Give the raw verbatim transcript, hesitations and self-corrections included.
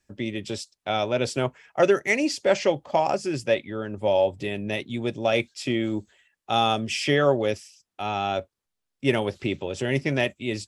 be to just uh, let us know. Are there any special causes that you're involved in that you would like to um, share with, uh, you know, with people? Is there anything that is